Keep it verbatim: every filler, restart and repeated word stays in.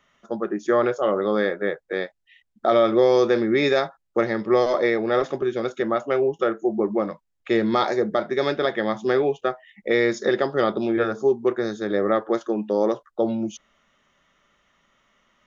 competiciones a lo largo de, de, de, a lo largo de mi vida. Por ejemplo, eh, una de las competiciones que más me gusta del fútbol, bueno, que, más, que prácticamente la que más me gusta es el Campeonato Mundial de Fútbol, que se celebra pues con todos los, con